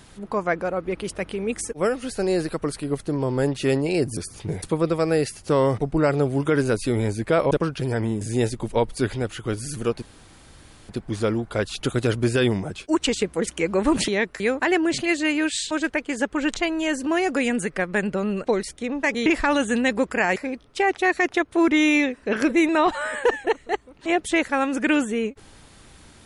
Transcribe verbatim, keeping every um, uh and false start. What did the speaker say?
bukowego robi jakieś takie miksy. Uważam, że stan języka polskiego w tym momencie nie jest zestny. Spowodowane jest to popularną wulgaryzacją języka, zapożyczeniami z języków obcych, na przykład zwroty typu zalukać, czy chociażby zajumać. Uczę się polskiego w obciekju, ale myślę, że już może takie zapożyczenie z mojego języka będą polskim. Tak, przyjechała z innego kraju. Ciacia, haciapuri, gwino. Ja przyjechałam z Gruzji.